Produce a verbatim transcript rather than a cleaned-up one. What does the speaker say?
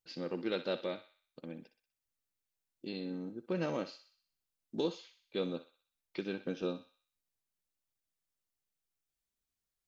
Se me rompió la tapa solamente. Y después nada más. ¿Vos qué onda? ¿Qué tenés pensado?